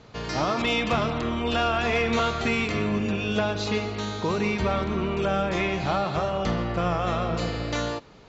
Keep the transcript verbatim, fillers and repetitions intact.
আমি বাংলায় মাতি উল্লাসে করি বাংলায় হাহাকার।